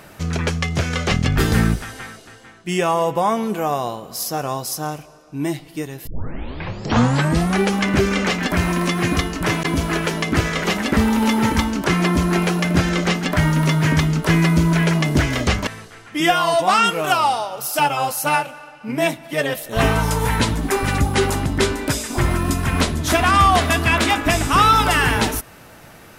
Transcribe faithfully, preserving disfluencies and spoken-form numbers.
بیابان را سراسر مه گرفت. بیابان را سراسر مه گرفته است. چراغ قریه پنهان است.